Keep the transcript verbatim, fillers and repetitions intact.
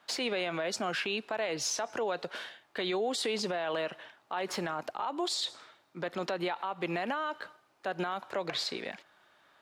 Sīvajiem, vai es no šī pareizi saprotu, ka jūsu izvēle ir aicināt abus, bet nu tad, ja abi nenāk, tad nāk progresīvie?